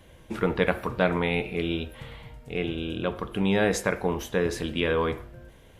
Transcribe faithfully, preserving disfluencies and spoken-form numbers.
Fronteras por darme el, el, la oportunidad de estar con ustedes el día de hoy.